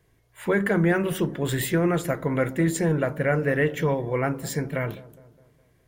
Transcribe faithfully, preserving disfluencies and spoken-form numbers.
Fue cambiando su posición hasta convertirse en lateral derecho o volante central.